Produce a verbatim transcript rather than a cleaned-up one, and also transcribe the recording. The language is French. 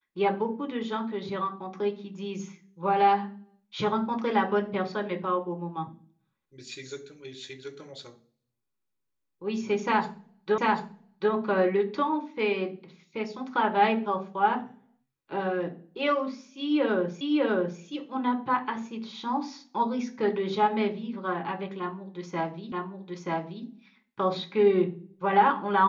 Il y a beaucoup de gens que j'ai rencontrés qui disent, voilà, j'ai rencontré la bonne personne, mais pas au bon moment. Mais c'est exactement, c'est exactement ça. Oui, c'est ça. Donc, euh, le temps fait, fait son travail parfois. Euh, et aussi, euh, si on n'a pas assez de chance, on risque de jamais vivre euh, avec l'amour de sa vie, parce que, voilà, on l'a